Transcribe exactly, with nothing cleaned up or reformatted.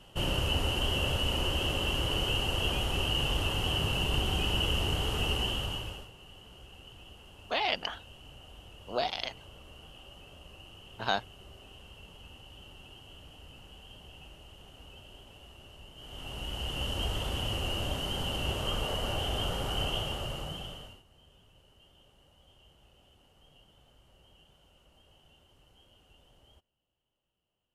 Bueno. Bueno. Ajá.